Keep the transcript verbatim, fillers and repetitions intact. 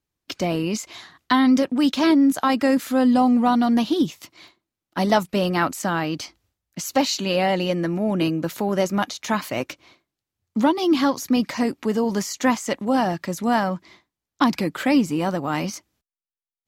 days, and at weekends I go for a long run on the heath. I love being outside, especially early in the morning before there's much traffic. Running helps me cope with all the stress at work as well. I'd go crazy otherwise.